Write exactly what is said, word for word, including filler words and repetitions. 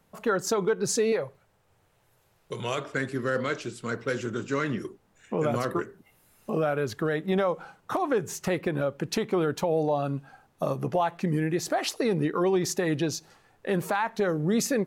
Healthcare, it's so good to see you. Well, Mark, thank you very much. It's my pleasure to join you. Well, and that's Margaret. Great. Well, that is great. You know, COVID's taken a particular toll on uh, the Black community, especially in the early stages. In fact, a recent